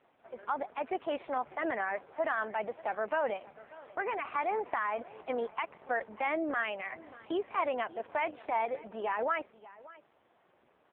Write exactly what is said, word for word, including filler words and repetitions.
is all the educational seminars put on by Discover Boating. We're going to head inside and meet expert Ben Miner. He's heading up the Fred Shed D I Y